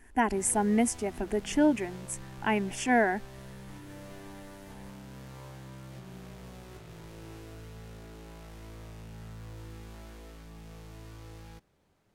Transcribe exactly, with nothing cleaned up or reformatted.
That is some mischief of the children's, I am sure.